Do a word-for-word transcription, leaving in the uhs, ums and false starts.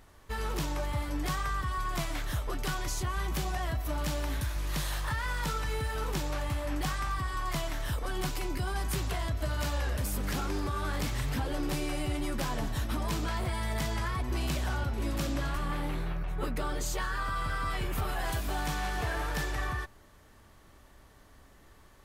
Shine.